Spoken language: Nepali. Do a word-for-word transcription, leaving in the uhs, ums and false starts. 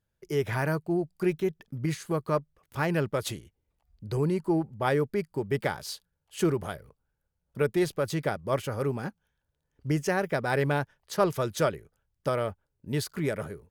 एघारको क्रिकेट विश्वकप फाइनलपछि धोनीको बायोपिकको विकास सुरु भयो र त्यसपछिका वर्षहरूमा विचारका बारेमा छलफल चल्यो तर निष्क्रिय रह्यो।